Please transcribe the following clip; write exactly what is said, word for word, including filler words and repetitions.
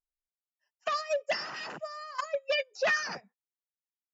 Five dollars for onion chip!